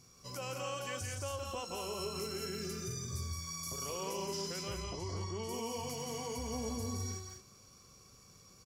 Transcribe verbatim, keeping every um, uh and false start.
В дороге столбовой, брошенном пургу,